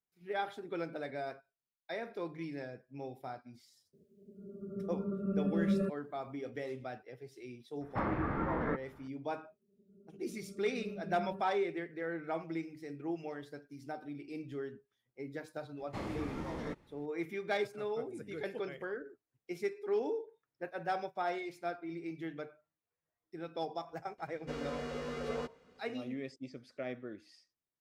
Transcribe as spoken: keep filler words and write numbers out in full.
reaction ko lang talaga, I have to agree that Mo Fati's the, the worst or probably a very bad F S A so far for F E U. But at least he's playing. Adama Paye, there, there are rumblings and rumors that he's not really injured and just doesn't want to play. So if you guys know, if you can point. confirm, is it true that Adama Paye is not really injured but tinotopak lang? Ayaw na. So, I mean, mga U S D subscribers.